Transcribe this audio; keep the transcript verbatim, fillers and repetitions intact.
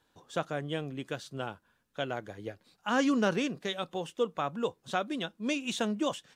sa kanyang likas na kalagayan. Ayon na rin kay Apostol Pablo. Sabi niya, may isang Diyos.